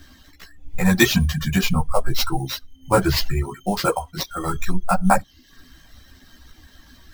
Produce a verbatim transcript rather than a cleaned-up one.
In addition to traditional public schools, Wethersfield also offers parochial and mag